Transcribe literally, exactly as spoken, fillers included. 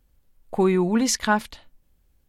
Corioliskraft